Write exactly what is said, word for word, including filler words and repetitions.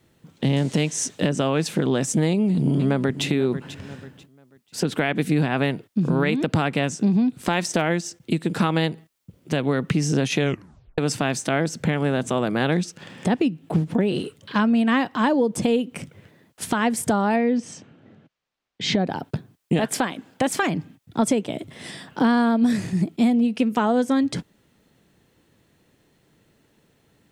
And thanks, as always, for listening. And remember to subscribe if you haven't. Mm-hmm. Rate the podcast. Mm-hmm. Five stars. You can comment that we're pieces of shit. It was five stars. Apparently, that's all that matters. That'd be great. I mean, I, I will take five stars. Shut up. Yeah. That's fine. That's fine. I'll take it. Um, and you can follow us on Twitter.